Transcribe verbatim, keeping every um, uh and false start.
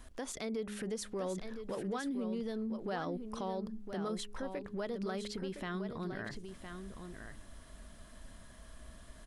Thus ended for this world what one who knew them well called the most perfect wedded life to be found on earth.